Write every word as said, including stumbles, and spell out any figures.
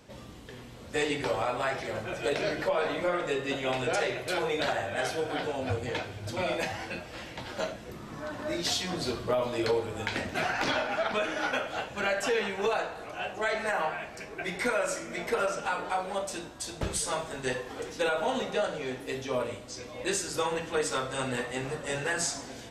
There you go. I like it. You recorded, you heard that, didn't you, on the tape? twenty-nine. That's what we're going with here. twenty-nine. These shoes are probably older than that. but, but I tell you what, right now, because because I, I want to, to do something that, that I've only done here at Jardines. This is the only place I've done that, and, and that's